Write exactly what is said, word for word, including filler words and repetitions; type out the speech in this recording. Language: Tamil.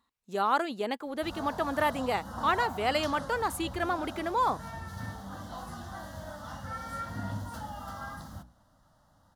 யாரும் எனக்கு உதவிக்கு மட்டும் வந்துராதீங்க. ஆனா வேலைய மட்டும் நான் சீக்கிரமா முடிக்கணுமோ?